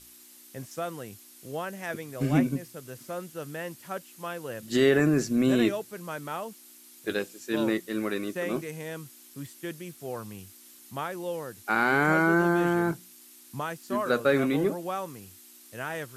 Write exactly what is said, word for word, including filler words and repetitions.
And suddenly, one having the likeness of the sons of men touched my lips. Jaden Smith. Then I opened my mouth, Gracias, el, oh, el morenito, saying ¿no? to him who stood before me, My Lord, ah, because of the vision, my sorrows have overwhelmed me, and I have